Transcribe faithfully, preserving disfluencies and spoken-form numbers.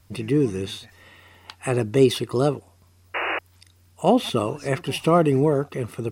to do this at a basic level. Also, after starting work and for the